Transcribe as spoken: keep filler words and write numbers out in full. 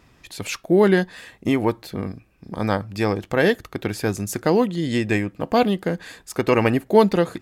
учится в школе, и вот она делает проект, который связан с экологией, ей дают напарника, с которым они в контрах,